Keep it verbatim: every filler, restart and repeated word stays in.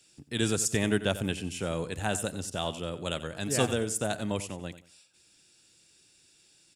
it is a standard definition show. It has that nostalgia, whatever. And yeah. so there's that emotional link.